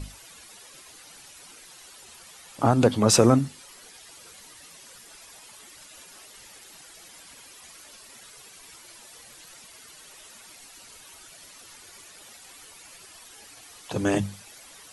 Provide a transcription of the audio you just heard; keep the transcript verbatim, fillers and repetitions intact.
عندك مثلا تمام.